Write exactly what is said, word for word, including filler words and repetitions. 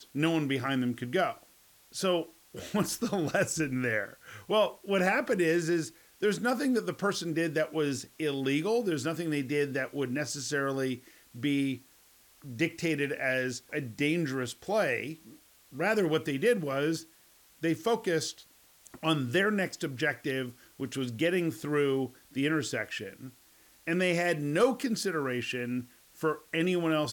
no one behind them could go. So what's the lesson there? Well, what happened is, is there's nothing that the person did that was illegal. There's nothing they did that would necessarily be dictated as a dangerous play. Rather, what they did was they focused on their next objective, which was getting through the intersection. And they had no consideration for anyone else